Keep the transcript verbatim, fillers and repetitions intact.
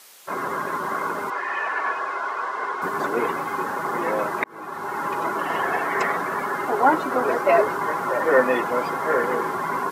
Yeah. Well, why don't you go get that? Here it is. Here it is.